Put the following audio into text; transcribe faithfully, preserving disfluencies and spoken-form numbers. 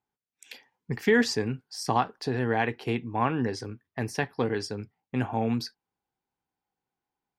Macpherson sought to eradicate modernism and secularism in homes